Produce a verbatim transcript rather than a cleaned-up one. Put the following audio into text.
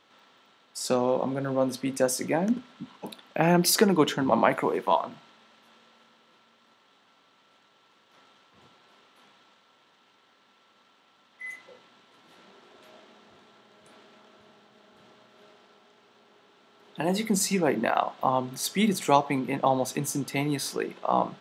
So I'm going to run the speed test again, and I'm just going to go turn my microwave on. And as you can see right now, um, the speed is dropping in almost instantaneously. Um,